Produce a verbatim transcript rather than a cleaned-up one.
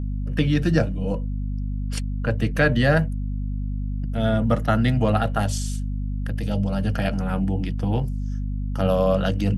Tinggi itu jago ketika dia eh, bertanding bola atas. Ketika bolanya kayak ngelambung gitu. Kalau lagi